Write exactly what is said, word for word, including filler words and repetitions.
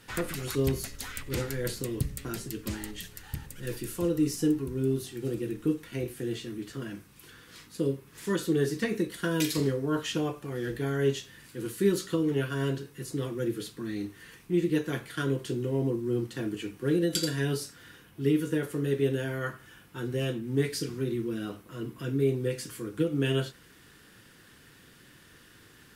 Perfect results with our aerosol plastic range. If you follow these simple rules, you're going to get a good paint finish every time. So first one is you take the can from your workshop or your garage. If it feels cold in your hand, it's not ready for spraying. You need to get that can up to normal room temperature. Bring it into the house, leave it there for maybe an hour, and then mix it really well. And I mean mix it for a good minute.